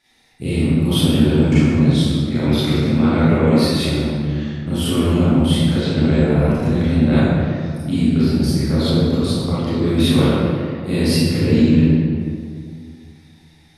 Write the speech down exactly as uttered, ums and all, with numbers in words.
eh, nos ayude mucho con esto. Digamos que el tema de la globalización, no solo en la música, sino en el arte en general, y pues en este caso en toda esta parte audiovisual, es increíble.